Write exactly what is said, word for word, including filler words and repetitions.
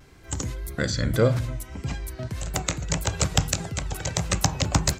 Press enter.